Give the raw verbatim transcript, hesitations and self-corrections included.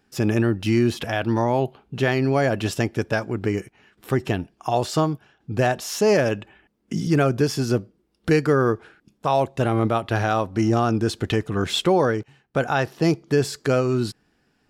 and introduced Admiral Janeway. I just think that that would be freaking awesome. That said, you know, this is a bigger thought that I'm about to have beyond this particular story, but I think this goes